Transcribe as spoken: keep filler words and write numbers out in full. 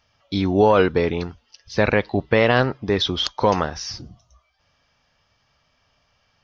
y Wolverine se recuperan de sus comas.